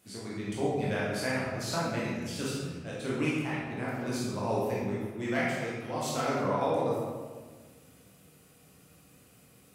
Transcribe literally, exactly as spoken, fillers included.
So we've been talking about this out. There's so many. It's just uh, to recap. You don't have to listen to the whole thing. We've, we've actually glossed over a whole lot of